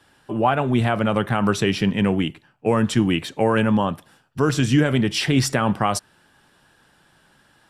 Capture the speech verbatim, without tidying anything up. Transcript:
Why don't we have another conversation in a week or in two weeks or in a month versus you having to chase down process?